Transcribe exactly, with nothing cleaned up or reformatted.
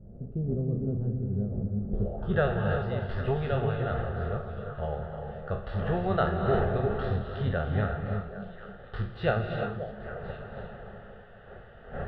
느낌 이런 것들은 사실 그냥 붓기라고 하지 부종이라고 하진 않거든요. 어, 그러니까 부종은 아니고 붓기라면 붓지 않고